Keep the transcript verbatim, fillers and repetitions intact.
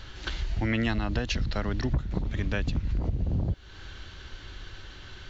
У меня на даче второй друг, передать им.